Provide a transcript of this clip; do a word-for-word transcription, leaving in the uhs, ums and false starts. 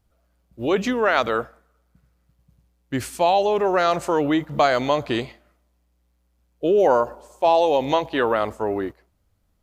Would you rather be followed around for a week by a monkey or follow a monkey around for a week?